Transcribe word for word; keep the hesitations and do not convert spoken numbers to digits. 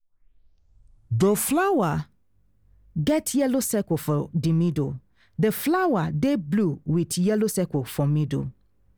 The flower get yellow circle for the middle. The flower dey blue with yellow circle for middle.